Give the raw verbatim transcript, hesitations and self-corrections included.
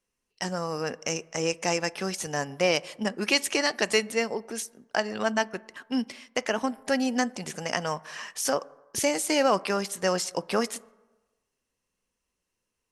あの、え、英会話教室なんで、な、受付なんか全然置くす、あれはなくて、うん。だから本当に、なんていうんですかね、あの、そう、先生はお教室でおし、お教室